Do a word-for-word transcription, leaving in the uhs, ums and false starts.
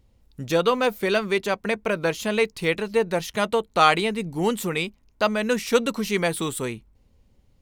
ਜਦੋਂ ਮੈਂ ਫ਼ਿਲਮ ਵਿੱਚ ਆਪਣੇ ਪ੍ਰਦਰਸ਼ਨ ਲਈ ਥੀਏਟਰ ਦੇ ਦਰਸ਼ਕਾਂ ਤੋਂ ਤਾੜੀਆਂ ਦੀ ਗੂੰਜ ਸੁਣੀ ਤਾਂ ਮੈਨੂੰ ਸ਼ੁੱਧ ਖੁਸ਼ੀ ਮਹਿਸੂਸ ਹੋਈ।